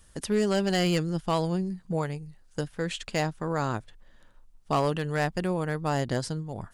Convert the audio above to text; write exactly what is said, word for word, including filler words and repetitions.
At three eleven a m the following morning, the first calf arrived, followed in rapid order by a dozen more.